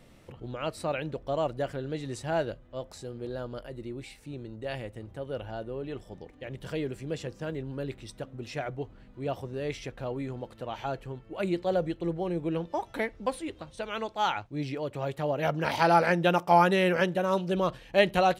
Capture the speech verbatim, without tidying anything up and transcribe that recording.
وما عاد صار عنده قرار داخل المجلس هذا. اقسم بالله ما ادري وش في من داهية تنتظر هذول الخضر. يعني تخيلوا في مشهد ثاني الملك يستقبل شعبه وياخذ ايش شكاويهم واقتراحاتهم، واي طلب يطلبونه يقول لهم اوكي بسيطة سمعا وطاعة، ويجي اوتو هاي تاور يا ابن الحلال عندنا قوانين وعندنا انظمة، انت لا